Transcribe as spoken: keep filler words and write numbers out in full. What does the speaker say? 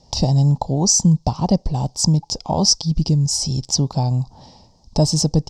für einen großen Badeplatz mit ausgiebigem Seezugang. Das ist aber